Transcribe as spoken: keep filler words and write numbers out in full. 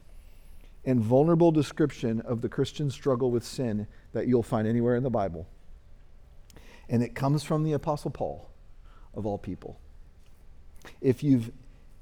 and vulnerable description of the Christian struggle with sin that you'll find anywhere in the Bible. And it comes from the Apostle Paul, of all people. If you've